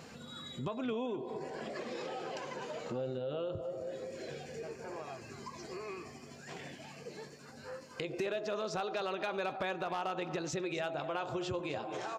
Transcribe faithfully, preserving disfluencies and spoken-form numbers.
बबलू बोलो। एक तेरह चौदह साल का लड़का मेरा पैर दबा रहा था, एक जलसे में गया था, बड़ा खुश हो गया।